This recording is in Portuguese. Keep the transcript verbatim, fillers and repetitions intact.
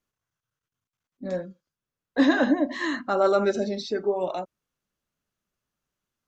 É. A Lala mesmo, a gente chegou a...